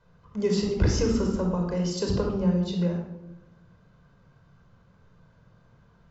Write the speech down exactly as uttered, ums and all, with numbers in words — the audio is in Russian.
Я все не просился с собакой, я сейчас поменяю тебя.